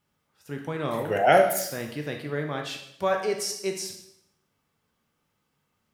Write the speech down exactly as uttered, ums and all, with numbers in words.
three point oh. Congrats. Thank you, thank you very much. But it's it's